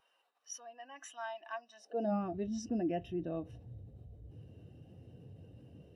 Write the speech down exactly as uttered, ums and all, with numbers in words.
So in the next line, I'm just gonna, we're just gonna get rid of